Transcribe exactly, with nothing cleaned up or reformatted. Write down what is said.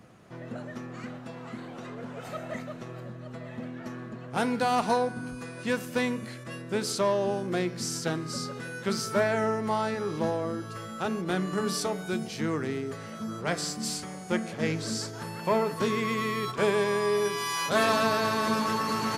And I hope you think this all makes sense, 'cause there, my lord, and members of the jury, rests the case for the defense.